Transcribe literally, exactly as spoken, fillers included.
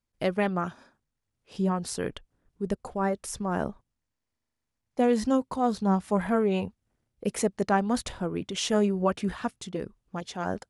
"Erema," he answered, with a quiet smile. "There is no cause now for hurrying, except that I must hurry to show you what you have to do, my child.